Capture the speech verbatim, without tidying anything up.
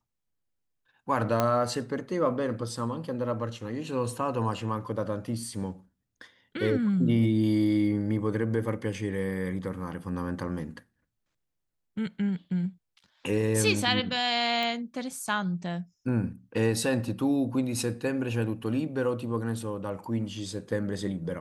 Guarda, se per te va bene possiamo anche andare a Barcellona. Io ci sono stato, ma ci manco da tantissimo. E Mm, quindi mi potrebbe far piacere ritornare fondamentalmente. mm, mm, mm. Sì, E, sarebbe interessante. e senti, tu quindi settembre c'hai tutto libero, tipo che ne so, dal quindici settembre sei libera.